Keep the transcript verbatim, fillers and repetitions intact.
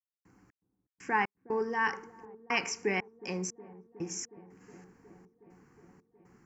Frisolac Thai Express and Sandisk